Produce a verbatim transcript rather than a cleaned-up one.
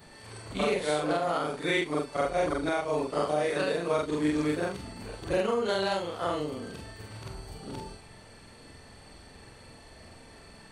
Yes. Pagka na-grape, magpatay, magnakaw, magpatay, and then what do we do with them? Ganun na lang ang